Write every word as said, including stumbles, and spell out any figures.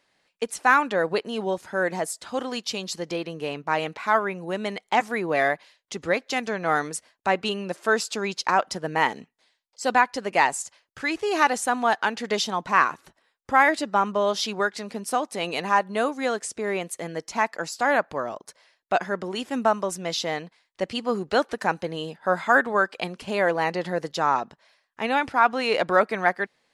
Its founder, Whitney Wolfe Herd, has totally changed the dating game by empowering women everywhere to break gender norms by being the first to reach out to the men. So back to the guest. Preeti had a somewhat untraditional path. Prior to Bumble, she worked in consulting and had no real experience in the tech or startup world. But her belief in Bumble's mission, the people who built the company, her hard work and care landed her the job. I know I'm probably a broken record,